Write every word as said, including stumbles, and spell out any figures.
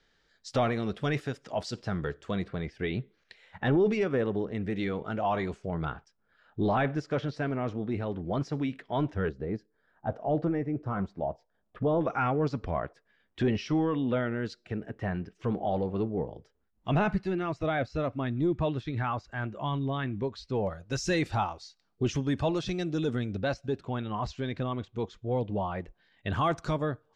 starting on the twenty-fifth of September twenty twenty-three, and will be available in video and audio format. Live discussion seminars will be held once a week on Thursdays at alternating time slots, twelve hours apart, to ensure learners can attend from all over the world. I'm happy to announce that I have set up my new publishing house and online bookstore, The Safe House, which will be publishing and delivering the best Bitcoin and Austrian economics books worldwide in hardcover,